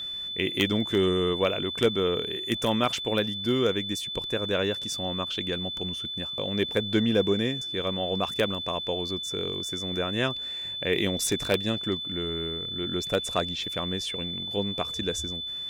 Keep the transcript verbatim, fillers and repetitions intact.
Et, et donc euh, voilà, le club euh, est en marche pour la Ligue deux avec des supporters derrière qui sont en marche également pour nous soutenir. On est près de deux mille abonnés, ce qui est vraiment remarquable hein, par rapport aux autres euh, aux saisons dernières. Et, et on sait très bien que le, le, le, le stade sera à guichet fermé sur une grande partie de la saison.